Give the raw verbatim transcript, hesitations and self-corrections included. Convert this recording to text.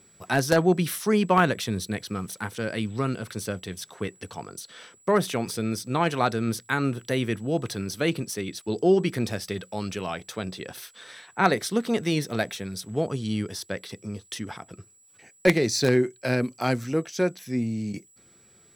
As there will be three by-elections next month after a run of Conservatives quit the Commons. Boris Johnson's, Nigel Adams and David Warburton's vacant seats will all be contested on July twentieth. Alex, looking at these elections, what are you expecting to happen? Okay, so um, I've looked at the